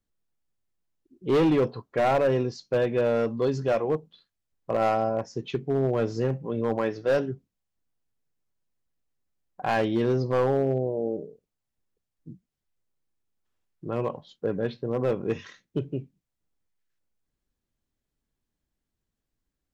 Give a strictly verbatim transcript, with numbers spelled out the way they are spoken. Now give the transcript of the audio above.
Ele e outro cara, eles pegam dois garotos pra ser tipo um exemplo, um irmão mais velho. Aí eles vão. Não, não, Superbad tem nada a ver.